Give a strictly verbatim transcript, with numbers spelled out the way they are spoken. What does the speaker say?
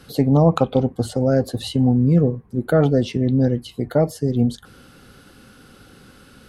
Сигнал, который посылается всему миру при каждой очередной ратификации Римского